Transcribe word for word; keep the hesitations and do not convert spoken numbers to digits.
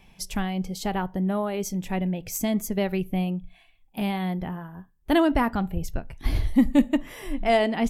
trying to shut out the noise and try to make sense of everything. And uh, then I went back on Facebook and I